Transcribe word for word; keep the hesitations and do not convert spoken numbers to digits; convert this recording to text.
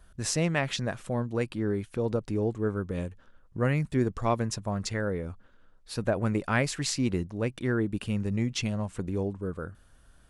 The same action that formed Lake Erie filled up the old riverbed, running through the province of Ontario, so that when the ice receded, Lake Erie became the new channel for the old river.